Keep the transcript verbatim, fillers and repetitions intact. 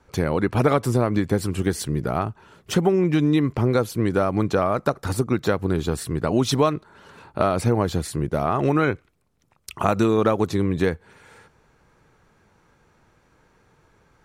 우리 바다 같은 사람들이 됐으면 좋겠습니다. 최봉준님 반갑습니다. 문자 딱 다섯 글자 보내주셨습니다. 오십 원 아, 사용하셨습니다. 오늘 아들하고 지금 이제